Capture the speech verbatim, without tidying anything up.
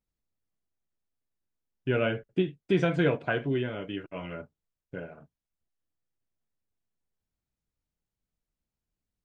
有了第第三次有排不一样的地方了。对啊。